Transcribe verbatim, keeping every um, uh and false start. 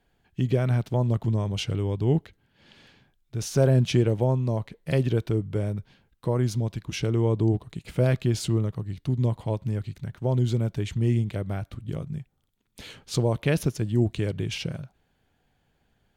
Igen, hát vannak unalmas előadók, de szerencsére vannak egyre többen karizmatikus előadók, akik felkészülnek, akik tudnak hatni, akiknek van üzenete, és még inkább át tudja adni. Szóval kezdhetsz egy jó kérdéssel.